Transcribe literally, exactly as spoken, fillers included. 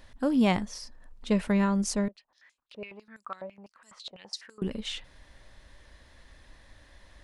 "Oh, yes," Geoffrey answered, clearly regarding the question as foolish.